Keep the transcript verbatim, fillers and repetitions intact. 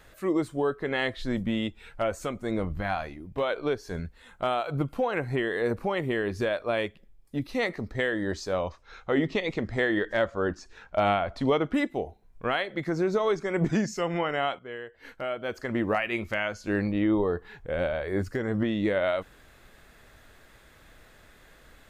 fruitless work can actually be uh, something of value. But listen, uh, the point of here, the point here is that, like, you can't compare yourself, or you can't compare your efforts uh, to other people. Right? Because there's always going to be someone out there uh, that's going to be writing faster than you, or uh, is going to be uh,